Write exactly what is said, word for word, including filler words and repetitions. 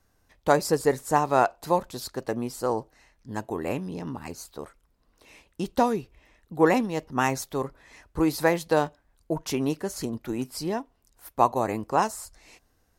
Той съзерцава творческата мисъл на големия майстор. И той, големият майстор, произвежда ученика с интуиция в по-горен клас